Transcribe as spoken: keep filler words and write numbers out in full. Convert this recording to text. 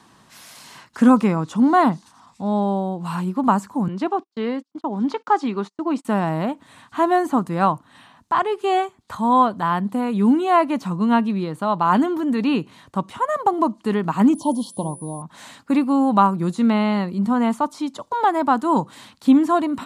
그러게요. 정말 어, 와, 이거 마스크 언제 벗지? 진짜 언제까지 이걸 쓰고 있어야 해? 하면서도요. 빠르게 더 나한테 용이하게 적응하기 위해서 많은 분들이 더 편한 방법들을 많이 찾으시더라고요. 그리고 막 요즘에 인터넷 서치 조금만 해봐도 김서림